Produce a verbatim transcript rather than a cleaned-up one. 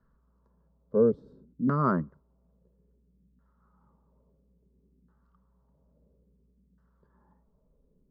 Verse nine.